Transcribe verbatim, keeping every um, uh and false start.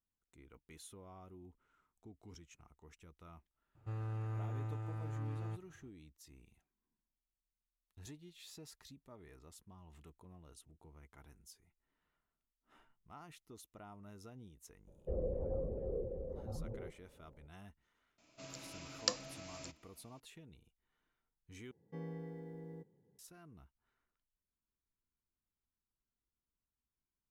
kyr pisoárů, kukuřičná košťata. Právě to považuji za vzrušující. Řidič se skřípavě zasmál v dokonalé zvukové kadenci. Máš to správné zanícení. Sakra šéfe, aby ne. Jsem chlap, co má být pro co nadšený. Žiju sen.